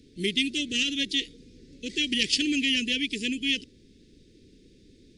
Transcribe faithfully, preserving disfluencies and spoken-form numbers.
meeting तो बाद उत्ते ऑब्जैक्शन मंगे जाते हैं भी किसी को कोई